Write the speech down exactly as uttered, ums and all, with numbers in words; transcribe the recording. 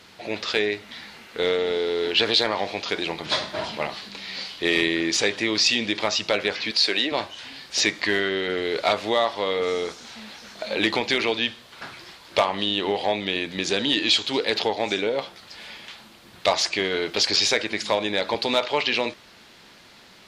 rencontré, euh, j'avais jamais rencontré des gens comme ça. Voilà. Et ça a été aussi une des principales vertus de ce livre, c'est que avoir euh, les compter aujourd'hui parmi au rang de mes, de mes amis, et surtout être au rang des leurs, parce que parce que c'est ça qui est extraordinaire. Quand on approche des gens